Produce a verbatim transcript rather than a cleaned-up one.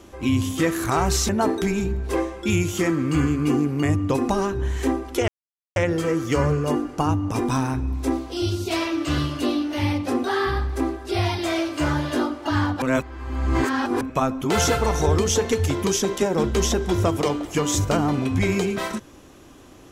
Είχε χάσει να πει, είχε μείνει με το πα και έλεγε όλο πα πα πα. Είχε μείνει με το πα και έλεγε όλο πα πα. Πατούσε, προχωρούσε και κοιτούσε και ρωτούσε που θα βρω, ποιος θα μου πει.